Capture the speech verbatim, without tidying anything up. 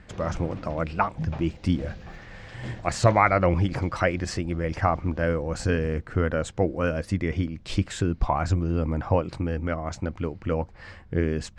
spørgsmål, der var langt vigtigere. Og så var der nogle helt konkrete ting i valgkampen, der jo også øh, kørte af sporet, altså de der helt kiksede pressemøder, man holdt med, med resten af Blå Blok. Øh,